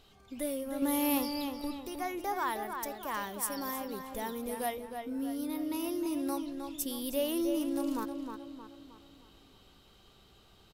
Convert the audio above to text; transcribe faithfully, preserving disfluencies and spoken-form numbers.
ദൈവമേ, കുട്ടികളുടെ വളർച്ചയ്ക്ക് ആവശ്യമായ വിറ്റാമിനുകൾ മീനെണ്ണയിൽ നിന്നും ചീരയിൽ നിന്നും